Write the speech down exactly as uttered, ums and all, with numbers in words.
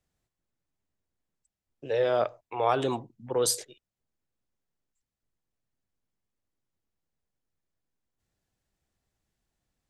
اللي هي معلم بروسلي.